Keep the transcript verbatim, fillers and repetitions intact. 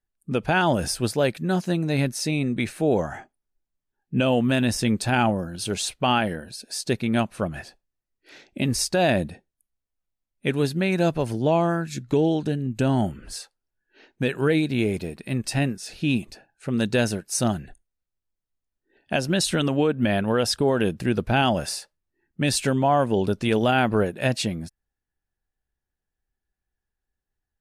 The palace was like nothing they had seen before. No menacing towers or spires sticking up from it. Instead, it was made up of large golden domes that radiated intense heat from the desert sun. As Mister and the Woodman were escorted through the palace, Mister marveled at the elaborate etchings